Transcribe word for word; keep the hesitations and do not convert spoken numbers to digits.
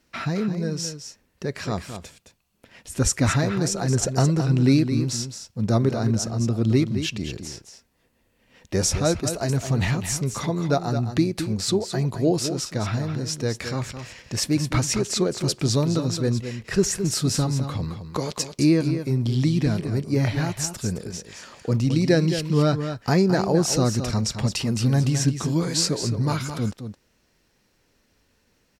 Geheimnis der Kraft. Es ist das Geheimnis eines anderen Lebens und damit eines anderen Lebensstils. Deshalb ist eine von Herzen kommende Anbetung so ein großes Geheimnis der Kraft. Deswegen passiert so etwas Besonderes, wenn Christen zusammenkommen, Gott ehren in Liedern, wenn ihr Herz drin ist. Und die Lieder nicht nur eine Aussage transportieren, sondern diese Größe und Macht und